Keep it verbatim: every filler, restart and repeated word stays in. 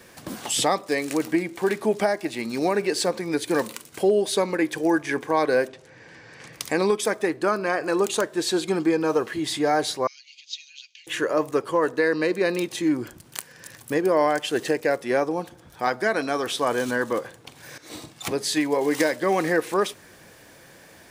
something would be pretty cool packaging. You want to get something that's going to pull somebody towards your product. And it looks like they've done that, and it looks like this is going to be another P C I slot. You can see there's a picture of the card there. Maybe I need to, maybe I'll actually take out the other one. I've got another slot in there, but let's see what we got going here first.